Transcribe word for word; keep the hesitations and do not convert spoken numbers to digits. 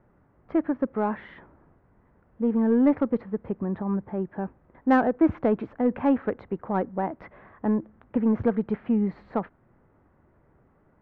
tip of the brush, leaving a little bit of the pigment on the paper. Now at this stage it's okay for it to be quite wet and giving this lovely diffused soft